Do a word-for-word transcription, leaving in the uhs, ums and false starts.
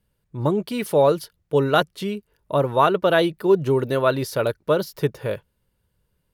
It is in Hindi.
मंकी फ़ॉल्स पोल्लाची और वालपराई को जोड़ने वाली सड़क पर स्थित है।